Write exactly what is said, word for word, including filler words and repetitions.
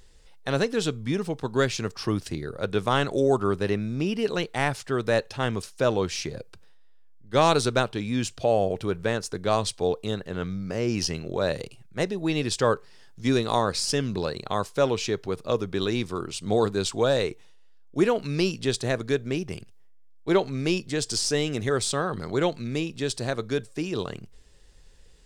And I think there's a beautiful progression of truth here, a divine order that immediately after that time of fellowship, God is about to use Paul to advance the gospel in an amazing way. Maybe we need to start viewing our assembly, our fellowship with other believers more this way. We don't meet just to have a good meeting. We don't meet just to sing and hear a sermon. We don't meet just to have a good feeling.